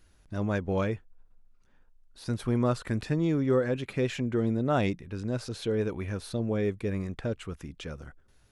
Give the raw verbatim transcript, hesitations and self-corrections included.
Now, my boy, since we must continue your education during the night, it is necessary that we have some way of getting in touch with each other.